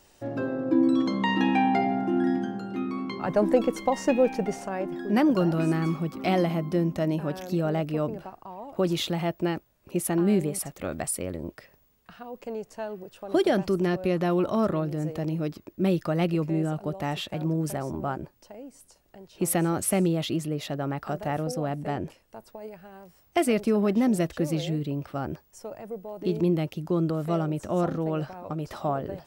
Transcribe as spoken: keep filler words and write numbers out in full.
Nem gondolnám, hogy el lehet dönteni, hogy ki a legjobb, hogy is lehetne, hiszen művészetről beszélünk. Hogyan tudnál például arról dönteni, hogy melyik a legjobb műalkotás egy múzeumban? Hiszen a személyes ízlésed a meghatározó ebben. Ezért jó, hogy nemzetközi zsűrink van. Így mindenki gondol valamit arról, amit hall.